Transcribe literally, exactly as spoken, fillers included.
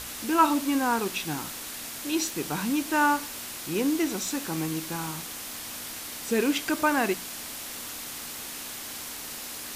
Byla hodně náročná, místy bahnitá, jindy zase kamenitá. Dceruška pana